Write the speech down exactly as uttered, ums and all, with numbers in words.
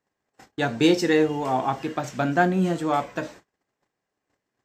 या बेच रहे हो, आपके पास बंदा नहीं है जो आप तक